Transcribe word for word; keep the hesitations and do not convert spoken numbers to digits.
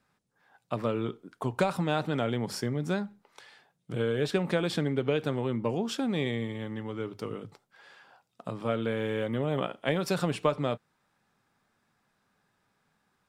אבל כל כך מעט מנהלים עושים את זה, ויש גם כאלה שאני מדבר איתם ואומרים, ברור שאני אני מודה בטעויות, אבל אני אומר להם, האם יוצא לך משפט מה...